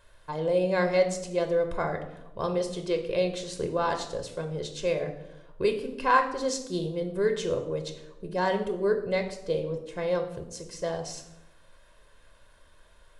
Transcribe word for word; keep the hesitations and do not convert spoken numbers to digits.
By laying our heads together apart, while Mister Dick anxiously watched us from his chair, we concocted a scheme in virtue of which we got him to work next day with triumphant success.